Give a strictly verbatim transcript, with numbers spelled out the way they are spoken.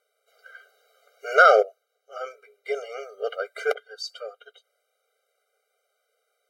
Now I'm beginning what I could have started.